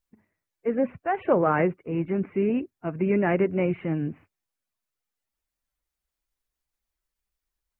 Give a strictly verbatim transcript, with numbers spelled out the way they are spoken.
is a specialized agency of the United Nations.